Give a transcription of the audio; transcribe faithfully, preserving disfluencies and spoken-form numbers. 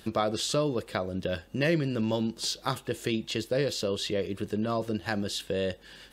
by the solar calendar, naming the months after features they associated with the Northern Hemisphere